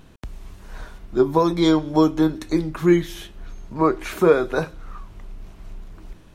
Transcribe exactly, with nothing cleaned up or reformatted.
the volume wouldn't increase much further.